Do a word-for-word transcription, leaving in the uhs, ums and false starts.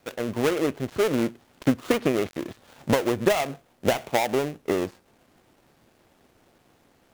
and greatly contribute to creaking issues. But with dub, that problem is